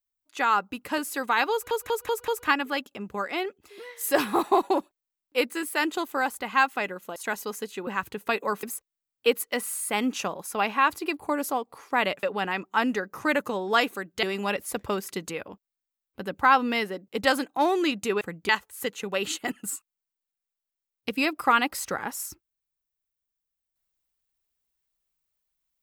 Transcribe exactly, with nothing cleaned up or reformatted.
job because survival is kind of like important. So it's essential for us to have fight or flight. Stressful situation, we have to fight or flight. It's essential. So I have to give cortisol credit when I'm under critical life or doing what it's supposed to do. But the problem is it, it doesn't only do it for death situations. If you have chronic stress,